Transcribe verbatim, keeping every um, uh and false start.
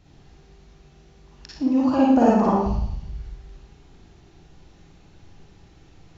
нюхай бэбру